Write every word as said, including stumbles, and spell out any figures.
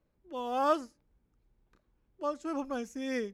บอสบอสช่วยผมหน่อยสิ